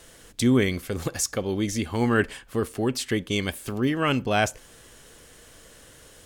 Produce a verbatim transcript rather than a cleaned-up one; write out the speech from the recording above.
doing for the last couple of weeks. He homered for a fourth straight game, a three-run blast.